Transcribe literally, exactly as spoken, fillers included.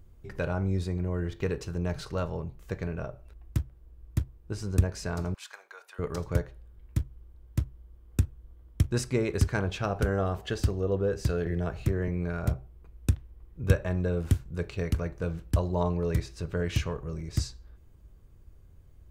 that I'm using in order to get it to the next level and thicken it up. This is the next sound. I'm just gonna go through it real quick. This gate is kind of chopping it off just a little bit so that you're not hearing uh, the end of the kick, like the a long release. It's a very short release.